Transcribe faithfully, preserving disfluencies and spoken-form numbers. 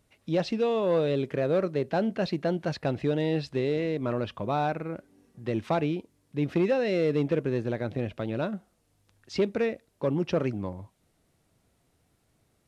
Y ha sido el creador de tantas y tantas canciones de Manolo Escobar, del Fari, de infinidad de, de intérpretes de la canción española, siempre con mucho ritmo.